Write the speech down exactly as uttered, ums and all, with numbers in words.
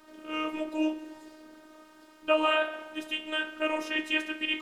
муку. Далее достаточно хорошее тесто перекладывать.